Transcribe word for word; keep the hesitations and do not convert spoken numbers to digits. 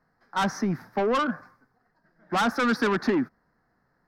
I see four. Last service there were two.